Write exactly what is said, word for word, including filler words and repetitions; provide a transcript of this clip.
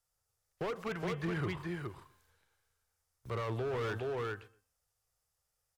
What would we what do? Would we do? But our Lord, Lord